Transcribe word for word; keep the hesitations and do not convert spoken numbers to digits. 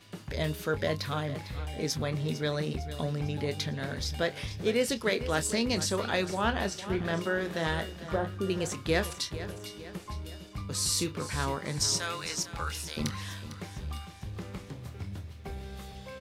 And for bedtime is when he really only needed to nurse. But it is a great blessing, and so I want us to remember that breastfeeding is a gift, a superpower, and so is birthing.